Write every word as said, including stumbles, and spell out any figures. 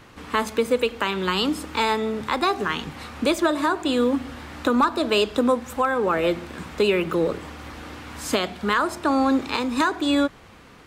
has specific timelines and a deadline. This will help you to motivate to move forward to your goal, set milestone, and help you